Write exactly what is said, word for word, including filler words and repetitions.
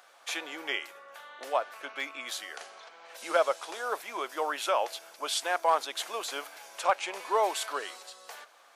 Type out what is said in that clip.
you need. What could be easier? You have a clear view of your results with Snap-on's exclusive Touch and Grow screens.